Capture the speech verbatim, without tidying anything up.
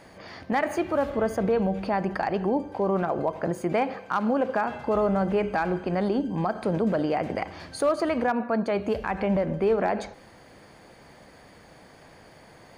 ನರಸೀಪುರ ಪುರಸಭೆ ಮುಖ್ಯಾಧಿಕಾರಿಗೂ ಕೊರೋನಾ ಒಕ್ಕಲಿಸಿದೆ. ಆ ಮೂಲಕ ಕೊರೋನಾಗೆ ತಾಲೂಕಿನಲ್ಲಿ ಮತ್ತೊಂದು ಬಲಿಯಾಗಿದೆ. ಸೋಸಲೆ ಗ್ರಾಮ ಪಂಚಾಯಿತಿ ಅಟೆಂಡರ್ ದೇವರಾಜ್